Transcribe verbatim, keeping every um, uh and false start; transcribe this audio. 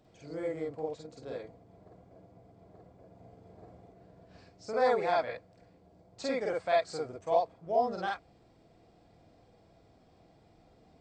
It's really important to do. So there we have it. Two good effects of the prop. One, the nap